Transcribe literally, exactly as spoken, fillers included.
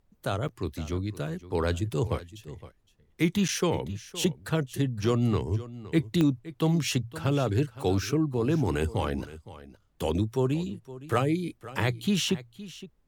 তারা প্রতিযোগিতায় পরাজিত হয়েছে। এটি সব শিক্ষার্থীর জন্য একটি উত্তম শিক্ষা লাভের কৌশল বলে মনে হয় না। তদুপরি প্রায় একই শিক্ষা